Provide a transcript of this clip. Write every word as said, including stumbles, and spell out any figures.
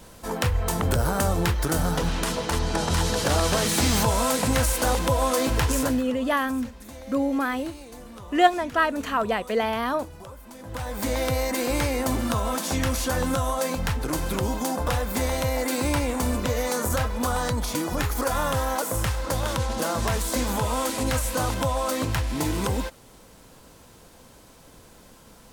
ทีมวันนี้หรือยังรู้ไหมเรื่องนั้นกลายเป็นข่าวใหญ่ไปแล้ว